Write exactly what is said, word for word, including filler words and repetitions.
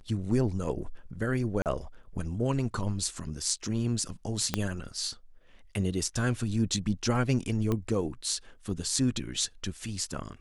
You will know very well when morning comes from the streams of Oceanus, and it is time for you to be driving in your goats for the suitors to feast on.